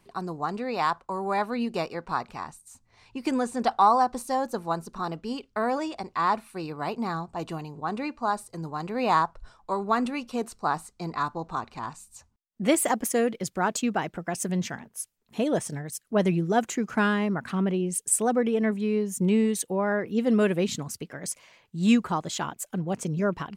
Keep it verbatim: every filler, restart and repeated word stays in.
on the Wondery app or wherever you get your podcasts. You can listen to all episodes of Once Upon a Beat early and ad-free right now by joining Wondery Plus in the Wondery app or Wondery Kids Plus in Apple Podcasts. This episode is brought to you by Progressive Insurance. Hey, listeners, whether you love true crime or comedies, celebrity interviews, news, or even motivational speakers, you call the shots on what's in your podcast